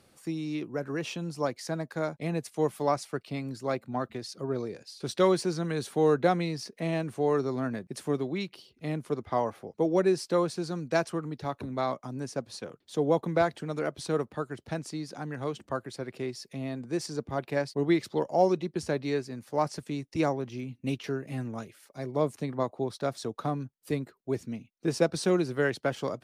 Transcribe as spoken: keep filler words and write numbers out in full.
the rhetoricians like Seneca, and it's for philosopher kings like Marcus Aurelius. So Stoicism is for dummies and for the learned. It's for the weak and for the powerful. But what is Stoicism? That's what we're going to be talking about on this episode. So welcome back to another episode of Parker's Pensies. I'm your host, Parker Settecase, and this is a podcast where we explore all the deepest ideas in philosophy, theology, nature, and life. I love thinking about cool stuff, so come think with me. This episode is a very special